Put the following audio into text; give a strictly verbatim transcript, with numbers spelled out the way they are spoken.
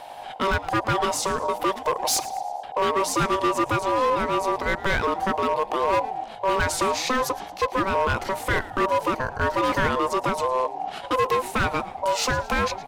Ale problemy są u Victors. Oni sami les États-Unis ne résoudrait pas les problèmes du pays. Mais la seule chose qui pourrait mettre fin au différend entre l'Iran et les États-Unis était de faire du chantage